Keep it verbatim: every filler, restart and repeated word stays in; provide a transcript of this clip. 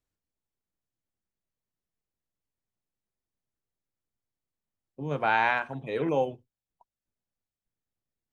Đúng rồi bà, không hiểu luôn.